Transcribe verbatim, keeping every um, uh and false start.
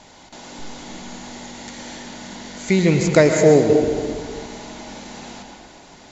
фильм скайфолл.